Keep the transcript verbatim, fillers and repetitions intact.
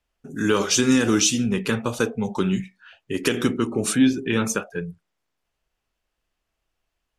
Leur généalogie n'est qu'imparfaitement connue, et quelque peu confuse et incertaine.